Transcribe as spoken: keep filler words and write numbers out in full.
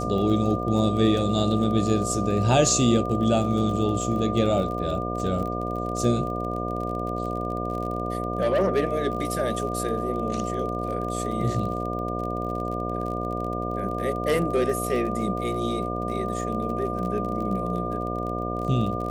oyunu okuma ve yönlendirme becerisi de her şeyi yapabilen bir oyuncu oluşuyla Geralt ya. Geralt. Senin? Ya valla benim öyle bir tane çok sevdiğim oyuncu yok da şeyi yani en böyle sevdiğim, en iyi diye düşündüğüm değil de De Bruyne olabilir. Hmm.